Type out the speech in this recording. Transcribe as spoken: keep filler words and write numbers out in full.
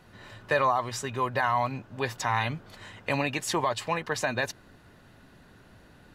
That'll obviously go down with time. And when it gets to about twenty percent, that's